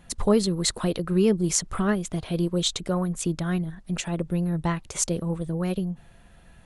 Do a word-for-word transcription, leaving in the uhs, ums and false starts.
Poyser was quite agreeably surprised that Hetty wished to go and see Dinah and try to bring her back to stay over the wedding.